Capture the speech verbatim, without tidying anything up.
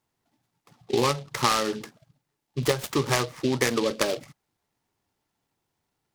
Worked hard just to have food and water.